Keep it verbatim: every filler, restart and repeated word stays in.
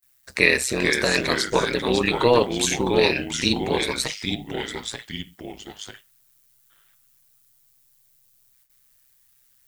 que si uno está en transporte público, suben tipos, no sé. tipos, no sé, tipos, no sé.